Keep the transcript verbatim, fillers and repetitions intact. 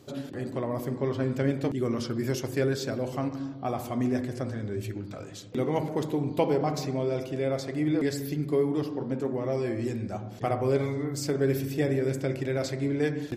En colaboración con los ayuntamientos y con los servicios sociales se alojan a las familias que están teniendo dificultades. Lo que hemos puesto un tope máximo de alquiler asequible, que es cinco euros por metro cuadrado de vivienda. Para poder ser beneficiario de este alquiler asequible